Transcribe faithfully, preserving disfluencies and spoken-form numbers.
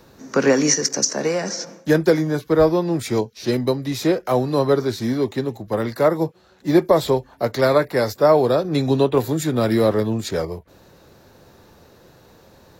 pues realice estas tareas. Y ante el inesperado anuncio, Sheinbaum dice aún no haber decidido quién ocupará el cargo y de paso aclara que hasta ahora ningún otro funcionario ha renunciado.